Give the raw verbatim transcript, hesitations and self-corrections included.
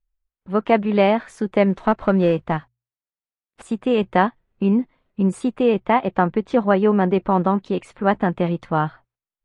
Vocabulaire sous-thème trois Premier État. Cité-État. un. Une cité-État est un petit royaume indépendant qui exploite un territoire.